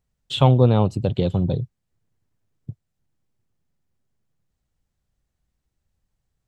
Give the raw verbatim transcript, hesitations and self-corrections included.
সঙ্গ নেওয়া উচিত আর কি এখন ভাই।